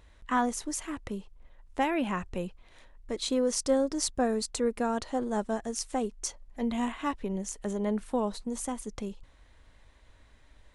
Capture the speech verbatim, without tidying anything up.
Alice was happy, very happy, but she was still disposed to regard her lover as fate, and her happiness as an enforced necessity.